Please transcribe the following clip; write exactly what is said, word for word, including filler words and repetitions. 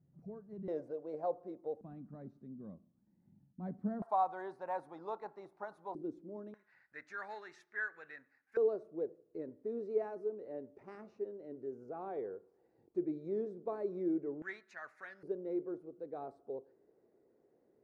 important it is that we help people find Christ and grow. My prayer, Father, is that as we look at these principles this morning, that your Holy Spirit would fill us with enthusiasm and passion and desire to be used by you to reach our friends and neighbors with the gospel